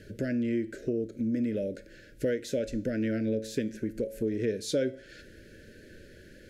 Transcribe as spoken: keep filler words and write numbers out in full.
brand new Korg Minilog. Very exciting brand new analog synth we've got for you here. So